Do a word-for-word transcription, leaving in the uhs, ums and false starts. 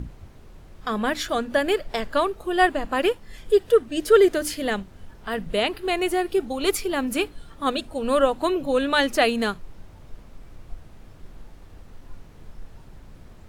আমার সন্তানের অ্যাকাউন্ট খোলার ব্যাপারে একটু বিচলিত ছিলাম আর ব্যাংক ম্যানেজারকে বলেছিলাম যে আমি কোনো রকম গোলমাল চাই না।